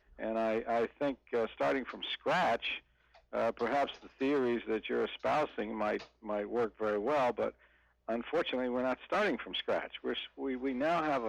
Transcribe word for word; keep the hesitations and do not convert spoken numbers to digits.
And I, I think uh, starting from scratch, uh, perhaps the theories that you're espousing might might work very well, but unfortunately we're not starting from scratch. We're, we, we now have